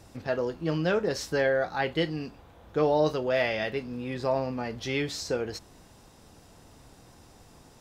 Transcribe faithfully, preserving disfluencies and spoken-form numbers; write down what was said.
pedal. You'll notice there I didn't go all the way. I didn't use all of my juice, so to speak.